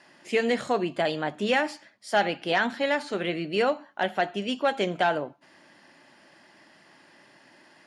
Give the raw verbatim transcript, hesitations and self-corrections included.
de Jovita y Matías sabe que Ángela sobrevivió al fatídico atentado.